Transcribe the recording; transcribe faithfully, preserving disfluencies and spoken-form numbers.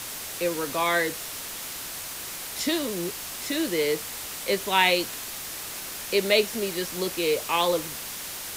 in regards to to this, it's like it makes me just look at all of